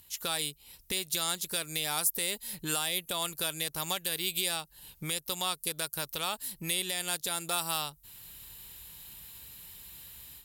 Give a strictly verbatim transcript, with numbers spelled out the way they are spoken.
चुकाई ते जांच करने आस्ते लाइट ऑन करने थमां डरी गया। मैं धमाके दा खतरा नहीं लैना चाहता हा।